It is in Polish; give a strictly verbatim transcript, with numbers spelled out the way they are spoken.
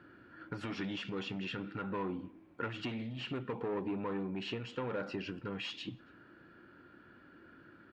Zużyliśmy osiemdziesiąt naboi. Rozdzieliliśmy po połowie moją miesięczną rację żywności.